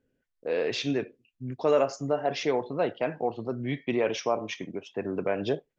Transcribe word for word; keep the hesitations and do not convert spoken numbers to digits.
Eee, şimdi bu kadar aslında her şey ortadayken, ortada büyük bir yarış varmış gibi gösterildi bence.